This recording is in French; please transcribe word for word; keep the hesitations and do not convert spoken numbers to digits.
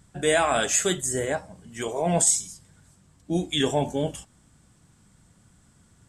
Albert Schweitzer du Raincy, où il rencontre